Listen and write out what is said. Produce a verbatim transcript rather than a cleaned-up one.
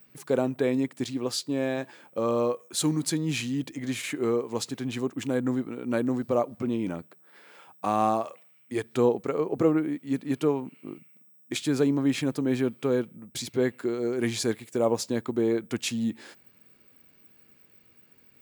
v karanténě, kteří vlastně uh, jsou nuceni žít, i když uh, vlastně ten život už najednou, najednou vypadá úplně jinak. A je to opra- opravdu, je, je to ještě zajímavější na tom je, že to je příspěvek režisérky, která vlastně jakoby točí